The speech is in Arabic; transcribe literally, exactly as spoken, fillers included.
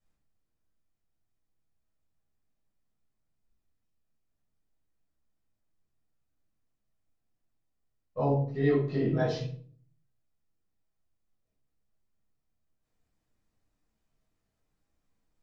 اوكي اوكي ماشي.